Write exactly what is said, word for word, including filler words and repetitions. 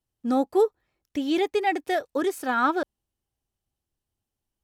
നോക്കൂ, തീരത്തിനടുത്ത് ഒരു സ്രാവ്!